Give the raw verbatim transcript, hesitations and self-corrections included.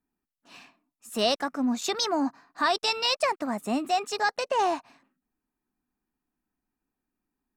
性格も趣味もハイテン姉ちゃんとは全然違ってて。